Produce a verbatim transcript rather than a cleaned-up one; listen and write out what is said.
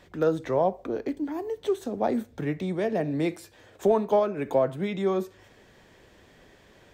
plus drop, it managed to survive pretty well and makes phone call, records videos,